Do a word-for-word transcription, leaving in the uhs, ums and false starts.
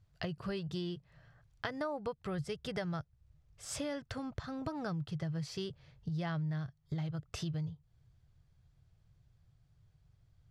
ꯑꯩꯈꯣꯏꯒꯤ ꯑꯅꯧꯕ ꯄ꯭ꯔꯣꯖꯦꯛꯀꯤꯗꯃꯛ ꯁꯦꯜ-ꯊꯨꯝ ꯐꯪꯕ ꯉꯝꯈꯤꯗꯕꯁꯤ ꯌꯥꯝꯅ ꯂꯥꯏꯕꯛ ꯊꯤꯕꯅꯤ꯫